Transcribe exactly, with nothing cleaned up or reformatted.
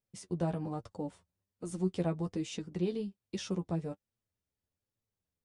удары молотков, звуки работающих дрелей и шуруповерт.